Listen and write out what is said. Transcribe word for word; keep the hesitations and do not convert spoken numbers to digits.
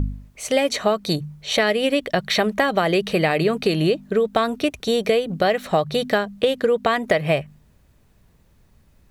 Sledge hockey शारीरिक अक्षमता वाले खिलाड़ियों के लिए रूपांकित की गई बर्फ हॉकी का एक रूपांतर है।